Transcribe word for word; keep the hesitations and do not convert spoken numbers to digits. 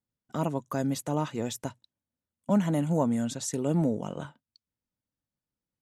arvokkaimmista lahjoista, on hänen huomionsa silloin muualla.